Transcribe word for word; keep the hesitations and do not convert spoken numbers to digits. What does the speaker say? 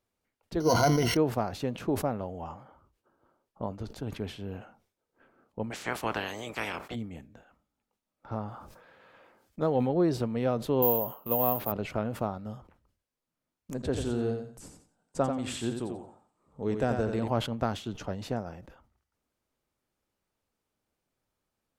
结果还没修法，先触犯龙王。哦，这这就是我们学佛的人应该要避免的。啊，那我们为什么要做龙王法的传法呢？那这是藏密始祖伟大的莲花生大师传下来的。